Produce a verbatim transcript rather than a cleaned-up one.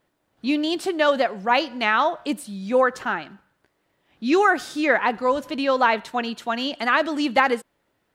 You need to know that right now, it's your time. You are here at Grow with Video Live twenty twenty, and I believe that is